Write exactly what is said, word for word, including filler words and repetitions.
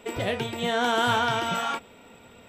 ਚੜੀਆਂ